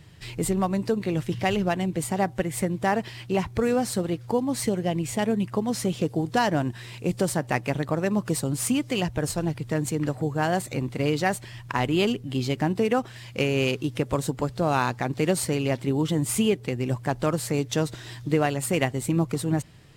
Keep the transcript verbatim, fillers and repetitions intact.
Es el momento en que los fiscales van a empezar a presentar las pruebas sobre cómo se organizaron y cómo se ejecutaron estos ataques. Recordemos que son siete las personas que están siendo juzgadas, entre ellas Ariel Guille Cantero, eh, y que por supuesto a Cantero se le atribuyen siete de los catorce hechos de balaceras. Decimos que es una